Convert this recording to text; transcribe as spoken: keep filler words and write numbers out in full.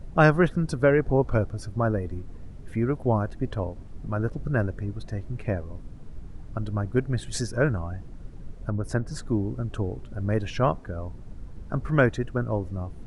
I have written to very poor purpose of my lady, if you require to be told that my little Penelope was taken care of, under my good mistress's own eye, and was sent to school and taught and made a sharp girl, and promoted when old enough